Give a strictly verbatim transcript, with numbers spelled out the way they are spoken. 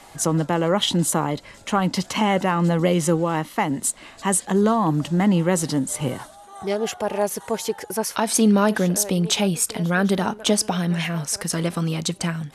on the Belarusian side trying to tear down the razor wire fence has alarmed many residents here. I've seen migrants being chased and rounded up just behind my house because I live on the edge of town.